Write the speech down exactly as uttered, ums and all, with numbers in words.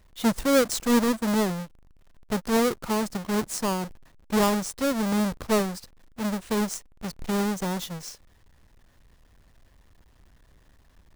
She threw it straight over me, but though it caused a great sob, the eyes still remained closed, and the face as pale as ashes.